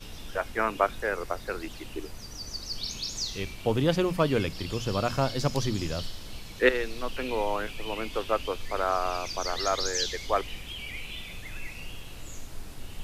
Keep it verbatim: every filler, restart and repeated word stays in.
comunicación va a ser, va a ser difícil. Eh, ¿Podría ser un fallo eléctrico? ¿Se baraja esa posibilidad? Eh, no tengo en estos momentos datos para, para hablar de, de cuál